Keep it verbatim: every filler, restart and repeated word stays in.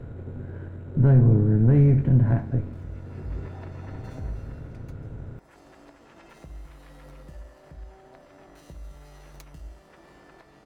They were relieved and happy.